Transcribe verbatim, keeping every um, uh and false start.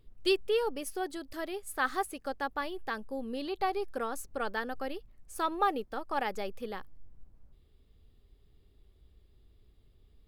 ଦ୍ୱିତୀୟ ବିଶ୍ୱଯୁଦ୍ଧରେ ସାହସିକତା ପାଇଁ ତାଙ୍କୁ ମିଲିଟାରୀ କ୍ରସ୍ ପ୍ରଦାନ କରି ସମ୍ମାନିତ କରାଯାଇଥିଲା ।